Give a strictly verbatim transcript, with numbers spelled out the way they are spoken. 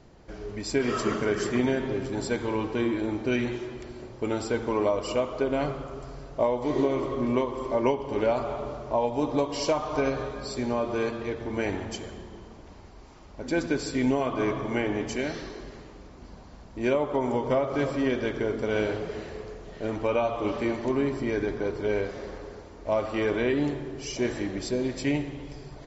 Bisericii creștine, deci din secolul I până în secolul al șaptelea, au avut loc, al optulea, au avut loc șapte sinoade ecumenice. Aceste sinoade ecumenice erau convocate fie de către împăratul timpului, fie de către arhierei, șefii bisericii,